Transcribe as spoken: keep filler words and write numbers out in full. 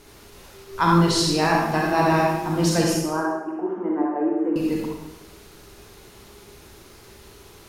Amnesia, dardara, amesgaiztoa, ikusmena eta hitz egiteko.